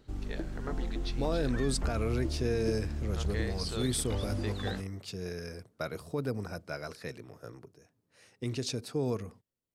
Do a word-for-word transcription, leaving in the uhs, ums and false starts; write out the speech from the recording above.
ما امروز قراره که راجع به موضوعی صحبت بکنیم که برای خودمون حداقل خیلی مهم بوده. اینکه چطور